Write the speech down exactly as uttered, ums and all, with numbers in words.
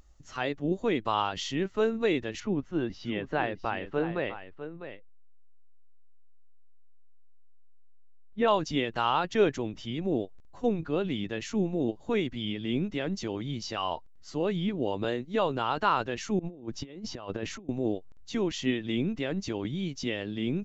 才不会把十分位的数字写在百分位。要解答这种题目，空格里的数目会比 零点九亿小，所以我们要拿大的数目减小的数目，就是 零点九亿减 零